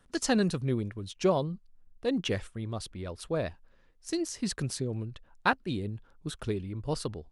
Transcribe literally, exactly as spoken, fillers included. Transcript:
The tenant of New Inn was John, then Geoffrey must be elsewhere, since his concealment at the inn was clearly impossible.